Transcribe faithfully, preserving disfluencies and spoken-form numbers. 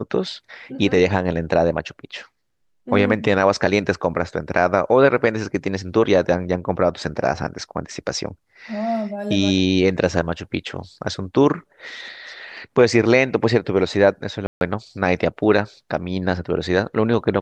minutos y te Ujú, dejan en la entrada de Machu Picchu. Obviamente en mm, Aguascalientes compras tu entrada o de repente si es que tienes un tour ya te han, ya han comprado tus entradas antes con anticipación ah, vale, vale. y entras a Machu Picchu. Haz un tour, puedes ir lento, puedes ir a tu velocidad, eso es lo bueno, nadie te apura, caminas a tu velocidad. Lo único que no